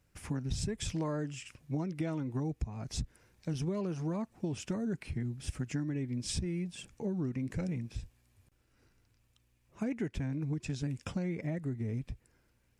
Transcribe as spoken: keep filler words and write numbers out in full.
For the six large one-gallon grow pots, as well as rock wool starter cubes for germinating seeds or rooting cuttings. Hydroton, which is a clay aggregate,